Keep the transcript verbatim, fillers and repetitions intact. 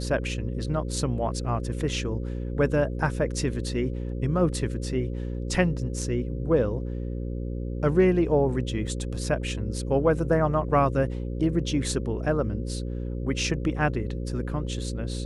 perception is not somewhat artificial, whether affectivity, emotivity, tendency, will, are really all reduced to perceptions, or whether they are not rather irreducible elements which should be added to the consciousness.